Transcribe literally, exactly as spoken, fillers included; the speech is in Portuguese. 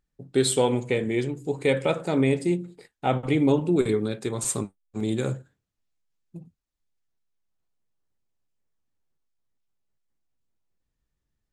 O pessoal não quer mesmo, porque é praticamente abrir mão do eu, né? Ter uma família.